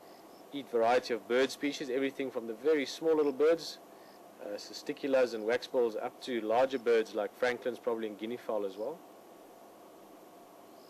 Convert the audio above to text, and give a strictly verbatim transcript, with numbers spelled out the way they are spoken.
eat variety of bird species, everything from the very small little birds, uh, cisticulas and waxbills, up to larger birds like francolins, probably, and guinea fowl as well.